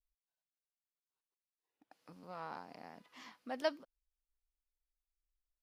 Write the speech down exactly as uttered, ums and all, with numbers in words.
वाह यार। मतलब